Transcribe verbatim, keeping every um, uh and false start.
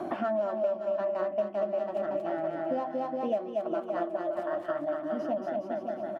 ทางเราเป็นทางการเป็นการประสานงานเพื่อเตรียมสำหรับการจัดอาคารที่เชียงใหม่